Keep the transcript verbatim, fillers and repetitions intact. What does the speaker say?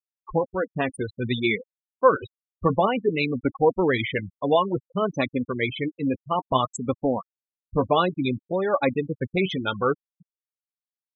corporate taxes for the year. First, provide the name of the corporation along with contact information in the top box of the form. Provide the employer identification number